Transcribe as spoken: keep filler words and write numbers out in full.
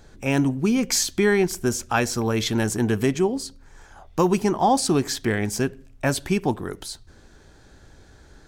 And we experience this isolation as individuals, but we can also experience it as people groups.